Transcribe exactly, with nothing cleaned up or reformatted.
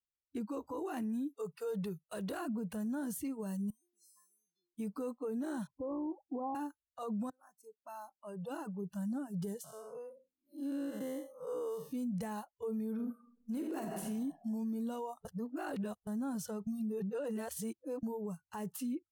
Ìkookò wà ní òkè odò, ọ̀dọ́-àgùntàn náà sì wà ní ìsàlẹ̀ odò. Ìkookò náà ó wá ọgbọ́n láti pa ọ̀dọ́-àgùntàn náà jẹ fi ń da omi rú nígbà tí mumi lọ́wọ́. Ọ̀dọ́-àgùntàn náà sọ fún mi lódò náà sí pé mo wà àti